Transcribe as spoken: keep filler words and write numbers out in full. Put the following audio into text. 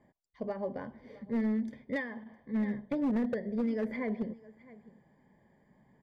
好吧，好吧，嗯，那嗯，哎，你们本地那个菜品。